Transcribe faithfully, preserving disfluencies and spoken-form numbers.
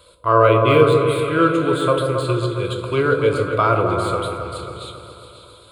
Our ideas of spiritual substances as clear as bodily substances.